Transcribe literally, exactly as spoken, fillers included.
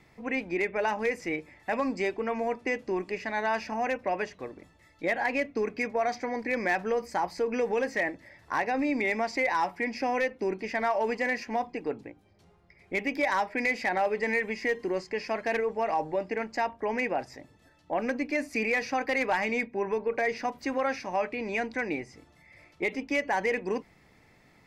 পুরোপুরি ঘিরে ফেলা হয়েছে এবং যে কোনো মুহূর্তে তুর্কি সেনারা শহরে প্রবেশ করবে। এর আগে তুর্কি পররাষ্ট্রমন্ত্রী মেভলুত চাভসোগলু বলেছেন, আগামী মে মাসে আফরিন শহরে তুর্কি সেনা অভিযানের সমাপ্তি করবে। এদিকে আফরিনের সেনা অভিযানের বিষয়ে তুরস্কের সরকারের উপর অভ্যন্তরীণ চাপ ক্রমেই বাড়ছে। অন্যদিকে সিরিয়ার সরকারি বাহিনী পূর্ব গোটায় সবচেয়ে বড় শহরটি নিয়ন্ত্রণ নিয়েছে। এটিকে তাদের গুরুত্ব